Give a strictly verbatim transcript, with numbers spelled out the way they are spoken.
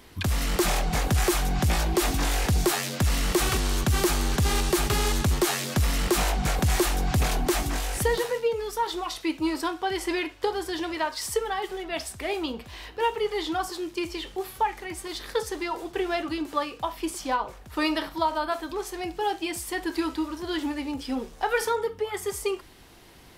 Sejam bem-vindos às Moshpit News, onde podem saber todas as novidades semanais do universo gaming. Para abrir as nossas notícias, o Far Cry seis recebeu o primeiro gameplay oficial. Foi ainda revelada a data de lançamento para o dia sete de outubro de dois mil e vinte e um. A versão de P S cinco